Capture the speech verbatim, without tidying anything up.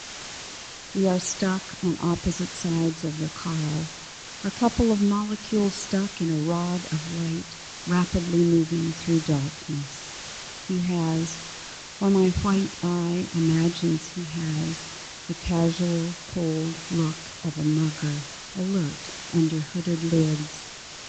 We are stuck on opposite sides of the car, a couple of molecules stuck in a rod of light, rapidly moving through darkness. He has, or my white eye imagines he has, the casual, cold look of a mugger, alert under hooded lids.